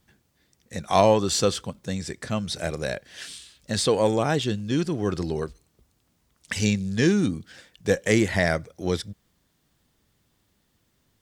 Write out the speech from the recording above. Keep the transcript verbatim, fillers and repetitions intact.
and all the subsequent things that comes out of that. And so Elijah knew the word of the Lord. He knew that Ahab was